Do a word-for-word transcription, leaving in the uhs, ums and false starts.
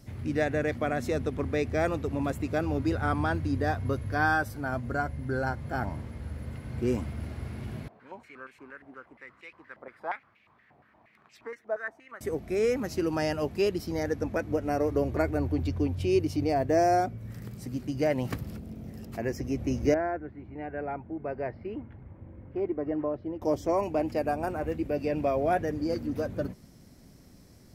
tidak ada reparasi atau perbaikan untuk memastikan mobil aman, tidak bekas nabrak belakang. Oke. Nih, sealer-sealer juga kita cek, kita periksa. Space bagasi masih oke, okay, masih lumayan oke. Okay. Di sini ada tempat buat naruh dongkrak dan kunci-kunci. Di sini ada segitiga nih. Ada segitiga, terus di sini ada lampu bagasi. Oke, okay, di bagian bawah sini kosong, ban cadangan ada di bagian bawah dan dia juga ter